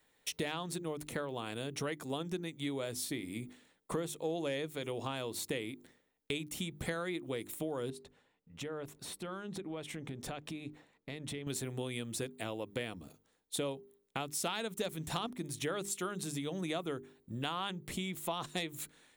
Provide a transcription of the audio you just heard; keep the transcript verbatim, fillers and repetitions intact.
Downs at North Carolina, Drake London at U S C, Chris Olave at Ohio State, A T. Perry at Wake Forest, Jareth Stearns at Western Kentucky, and Jamison Williams at Alabama. So outside of Devin Tompkins, Jareth Stearns is the only other non-P five